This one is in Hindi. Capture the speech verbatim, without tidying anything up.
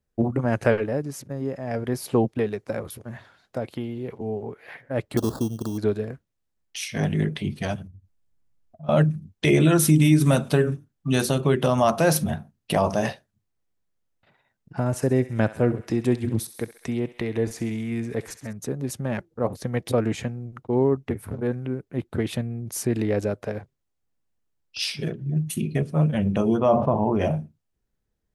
वुड मेथड है जिसमें ये एवरेज स्लोप ले लेता है उसमें, ताकि वो एक्यूरेसी इंक्रीज हो जाए। चलिए ठीक है। टेलर सीरीज मेथड जैसा कोई टर्म आता है इसमें, क्या होता है? हाँ सर, एक मेथड होती है जो यूज़ करती है टेलर सीरीज एक्सपेंशन, जिसमें अप्रोक्सीमेट सॉल्यूशन को डिफरेंट इक्वेशन से लिया जाता है। चलिए ठीक है, फिर इंटरव्यू तो आपका हो गया।